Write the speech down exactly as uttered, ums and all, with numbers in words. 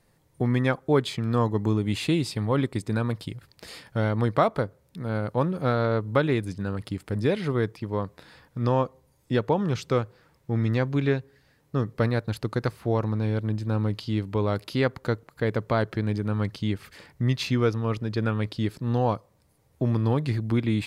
У меня очень много было вещей и символик из «Динамо Киев». Мой папа, он болеет за «Динамо Киев», поддерживает его, но я помню, что у меня были... Ну, понятно, что какая-то форма, наверное, «Динамо Киев» была, кепка какая-то папина «Динамо Киев», мячи, возможно, «Динамо Киев», но у многих были